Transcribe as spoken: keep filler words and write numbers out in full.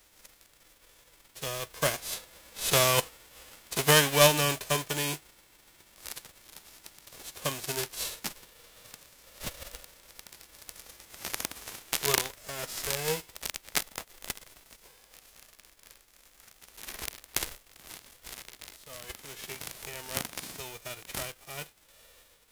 uh, press. So it's a very well-known company. This comes in its little assay. Sorry for the shaky camera, still without a tripod.